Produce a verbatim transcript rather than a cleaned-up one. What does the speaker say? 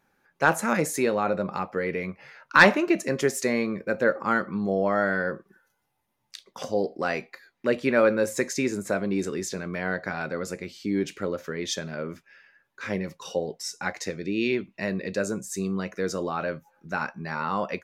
That's how I see a lot of them operating. I think it's interesting that there aren't more cult-like, like, you know, in the sixties and seventies, at least in America, there was like a huge proliferation of kind of cult activity. And it doesn't seem like there's a lot of that now,